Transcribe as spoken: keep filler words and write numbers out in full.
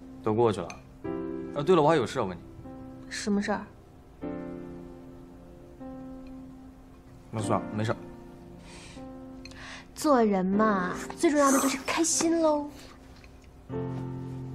都过去了。啊，对了，我还有事要问你。什么事儿？那算了，没事。做人嘛，最重要的就是开心喽。